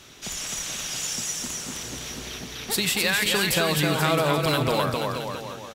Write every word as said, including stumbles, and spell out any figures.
See, she actually tells you how to open a door.